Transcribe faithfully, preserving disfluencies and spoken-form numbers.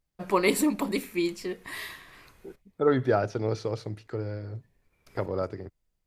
Giapponese è un po' difficile. Però mi piace, non lo so, sono piccole cavolate che